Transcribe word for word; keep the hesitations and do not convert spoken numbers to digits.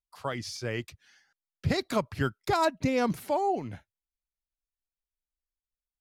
Christ's sake. Pick up your goddamn phone.